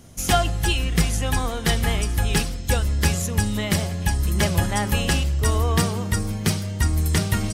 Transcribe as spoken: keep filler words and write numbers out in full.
Σοκύρισμό δεν έχει κι ό,τι ζούμε είναι μοναδικό.